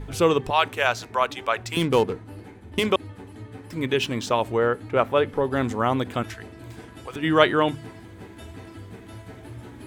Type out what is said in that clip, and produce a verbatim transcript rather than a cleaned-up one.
episode of the podcast is brought to you by Team Builder. Team Builder is conditioning software to athletic programs around the country. Whether you write your own